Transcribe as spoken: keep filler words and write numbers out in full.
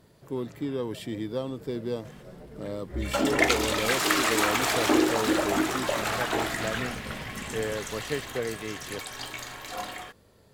کول کېږي او شهیدانو ته بیا پیسې په ولایت کې د والي صاحب اسلامي کوشش کړی دی چې